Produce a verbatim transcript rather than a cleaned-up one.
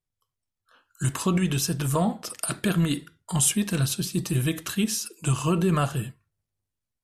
Le produit de cette vente a permis ensuite à la société Vectris de redémarrer.